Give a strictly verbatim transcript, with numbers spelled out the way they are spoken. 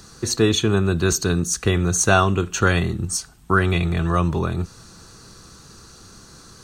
station in the distance came the sound of trains, ringing and rumbling.